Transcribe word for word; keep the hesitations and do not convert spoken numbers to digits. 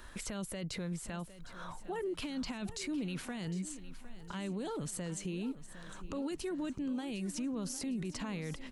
Axtell said to himself, "One can't have too many friends." "I will," says he, "but with your wooden legs you will soon be tired,